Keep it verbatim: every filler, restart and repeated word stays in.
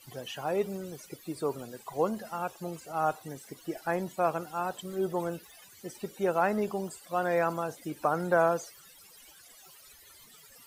unterscheiden. Es gibt die sogenannten Grundatmungsarten, es gibt die einfachen Atemübungen, es gibt die Reinigungspranayamas, die Bandhas.